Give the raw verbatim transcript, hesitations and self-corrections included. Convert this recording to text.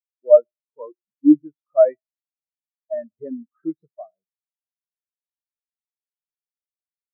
was, quote, Jesus Christ and Him crucified.